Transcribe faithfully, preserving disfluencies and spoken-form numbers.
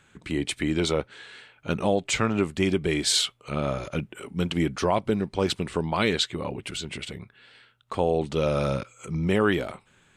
P H P. There's a an alternative database uh, a, meant to be a drop-in replacement for MySQL, which was interesting, called uh, Maria.